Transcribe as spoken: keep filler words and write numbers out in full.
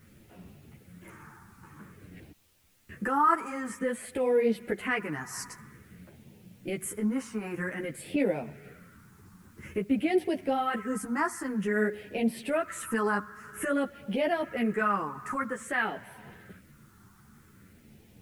God is this story's protagonist, its initiator and its hero. It begins with God, whose messenger instructs Philip, Philip, get up and go toward the south.